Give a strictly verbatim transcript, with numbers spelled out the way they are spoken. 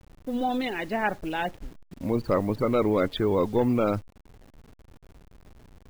hukumomin a jihar Plateau. Mun samu sanarwa cewa gwamna